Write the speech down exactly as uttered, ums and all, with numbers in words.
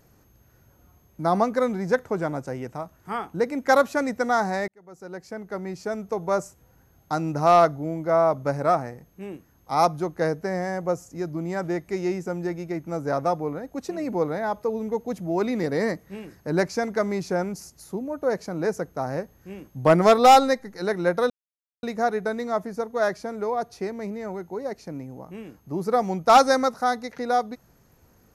नामांकन रिजेक्ट हो जाना चाहिए था। हाँ। लेकिन करप्शन इतना है कि बस इलेक्शन कमीशन तो बस अंधा गूंगा बहरा है। आप जो कहते हैं बस ये दुनिया देख के यही समझेगी कि इतना ज्यादा बोल रहे हैं, कुछ नहीं बोल रहे हैं आप तो, उनको कुछ बोल ही नहीं रहे हैं। इलेक्शन कमीशन सुमोटो एक्शन ले सकता है। बनवरलाल ने लेटर लिखा रिटर्निंग ऑफिसर को एक्शन लो, आज छह महीने हो गए कोई एक्शन नहीं हुआ। दूसरा मुमताज अहमद खान के खिलाफ भी